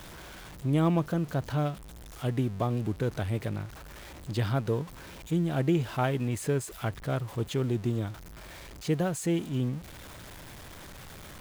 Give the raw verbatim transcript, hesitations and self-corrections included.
ᱧᱟᱢ ᱟᱠᱟᱱ ᱠᱟᱛᱷᱟ ᱟᱹᱰᱤ ᱵᱟᱝ ᱵᱩᱴᱟᱹ ᱛᱟᱦᱮᱸ ᱠᱟᱱᱟ, ᱡᱟᱦᱟᱸ ᱫᱚ ᱤᱧ ᱟᱹᱰᱤ ᱦᱟᱭ ᱱᱤᱥᱥᱟᱹᱥ ᱟᱴᱠᱟᱨ ᱦᱚᱪᱚ ᱞᱤᱫᱤᱧᱟ ᱪᱮᱫᱟᱜ ᱥᱮ ᱤᱧ